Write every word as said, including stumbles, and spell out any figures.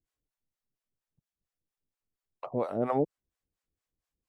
هو أنا مم